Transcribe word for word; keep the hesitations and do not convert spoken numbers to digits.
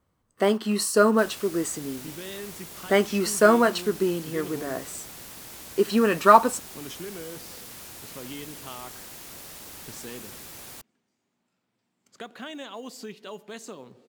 Thank you so much for listening. Thank you so much for being here with us. If you want to drop us... Und das Schlimme ist, es war jeden Tag dasselbe. Es gab keine Aussicht auf Besserung.